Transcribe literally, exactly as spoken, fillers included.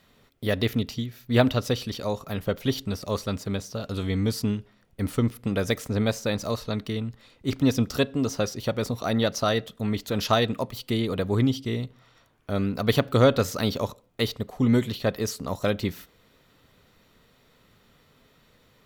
Ja, definitiv. Wir haben tatsächlich auch ein verpflichtendes Auslandssemester. Also wir müssen im fünften oder sechsten Semester ins Ausland gehen. Ich bin jetzt im dritten, das heißt, ich habe jetzt noch ein Jahr Zeit, um mich zu entscheiden, ob ich gehe oder wohin ich gehe. Ähm, aber ich habe gehört, dass es eigentlich auch echt eine coole Möglichkeit ist und auch relativ